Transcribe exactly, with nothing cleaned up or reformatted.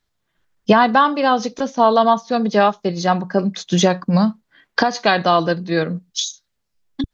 Yani ben birazcık da sallamasyon bir cevap vereceğim. Bakalım tutacak mı? Kaçkar Dağları diyorum.